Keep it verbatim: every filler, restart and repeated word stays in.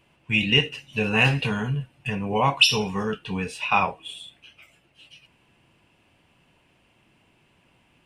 We lit the lantern and walked over to his house.